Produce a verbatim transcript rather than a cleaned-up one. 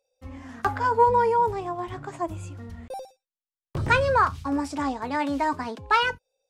赤子のような柔らかさですよ。他にも面白いお料理動画いっぱいあって